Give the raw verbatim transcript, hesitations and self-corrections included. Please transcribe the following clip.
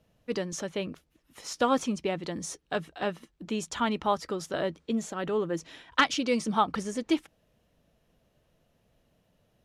evidence, I think, starting to be evidence of, of these tiny particles that are inside all of us actually doing some harm, because there's a difference